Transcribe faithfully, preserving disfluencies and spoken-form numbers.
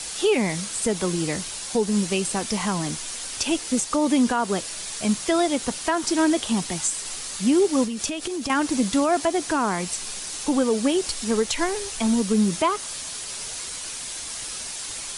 "Here," said the leader, holding the vase out to Helen. "Take this golden goblet and fill it at the fountain on the campus. You will be taken down to the door by the guards, who will await your return and will bring you back